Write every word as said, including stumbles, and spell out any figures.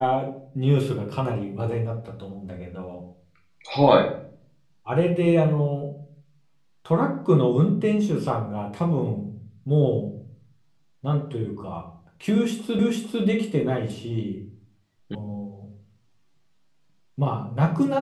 ニュースがかなり話題になったと思うんだけど、はい。あれであの、トラックの運転手さんが多分もう、なんというか、救出流出できてないし、あのまあ、亡くな